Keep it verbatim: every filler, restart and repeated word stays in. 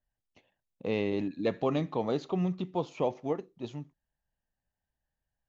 Eh, le ponen como, es como un tipo software, es un